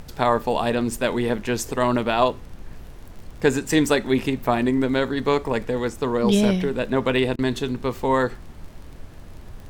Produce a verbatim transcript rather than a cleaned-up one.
powerful items that we have just thrown about. Because it seems like we keep finding them every book. Like there was the Royal yeah. Scepter that nobody had mentioned before.